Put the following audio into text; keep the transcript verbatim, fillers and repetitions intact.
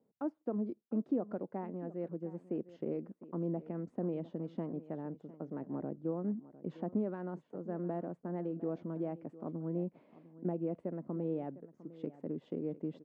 azt tudom, hogy én ki akarok állni azért, hogy ez a szépség, ami nekem személyesen is ennyit jelent, az, az megmaradjon. És hát nyilván azt az ember aztán elég gyorsan, hogy elkezd tanulni, megérti ennek a mélyebb szükségszerűségét is.